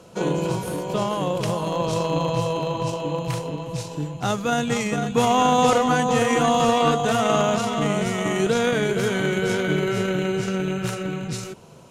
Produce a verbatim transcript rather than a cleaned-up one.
اولین بار مگه یادم میره